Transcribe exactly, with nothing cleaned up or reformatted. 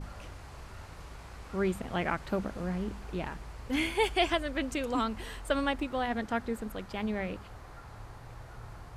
recent, like October, right? Yeah. It hasn't been too long. Some of my people I haven't talked to since like January.